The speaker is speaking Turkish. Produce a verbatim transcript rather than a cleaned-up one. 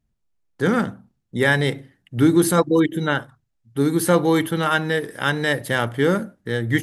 Değil mi? Yani duygusal boyutuna duygusal boyutuna anne anne şey yapıyor. e, güç